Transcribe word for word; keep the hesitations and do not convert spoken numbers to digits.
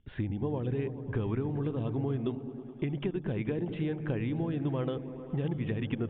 Cinema വളരെ ഗൗരവമുള്ളതാകുമോ എന്നും എനിക്കത് കൈകാര്യം ചെയ്യാൻ കഴിയുമോ എന്നുമാണ് ഞാൻ വിചാരിക്കുന്നത്.